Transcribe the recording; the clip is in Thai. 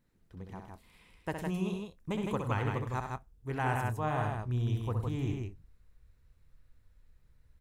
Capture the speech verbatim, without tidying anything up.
ถูกไหมครับแต่ทีนี้ไม่มีกฎหมายบังคับเวลาสมมติว่ามีคนที่